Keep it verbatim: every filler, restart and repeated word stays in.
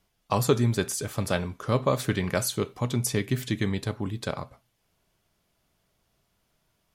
Außerdem setzt er von seinem Körper für den Gastwirt potenziell giftige Metabolite ab.